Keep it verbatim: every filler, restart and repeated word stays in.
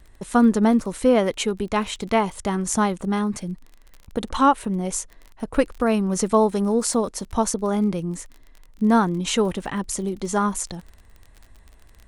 the fundamental fear that she would be dashed to death down the side of the mountain, but apart from this, her quick brain was evolving all sorts of possible endings, none short of absolute disaster.